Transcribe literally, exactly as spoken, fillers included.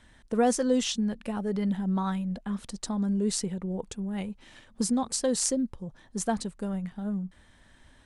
The resolution that gathered in her mind after Tom and Lucy had walked away was not so simple as that of going home.